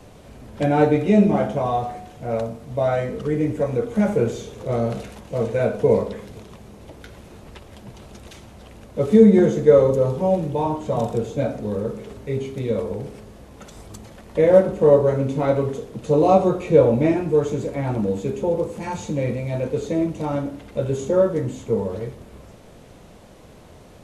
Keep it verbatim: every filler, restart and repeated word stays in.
And I begin my talk uh, by reading from the preface uh, of that book. A few years ago, the Home Box Office Network, H B O, aired a program entitled To Love or Kill, Man versus Animals. It told a fascinating and at the same time a disturbing story